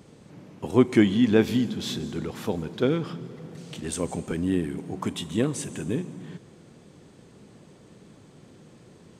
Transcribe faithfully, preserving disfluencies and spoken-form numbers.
recueilli l'avis de, ces, de leurs formateurs, qui les ont accompagnés au quotidien cette année.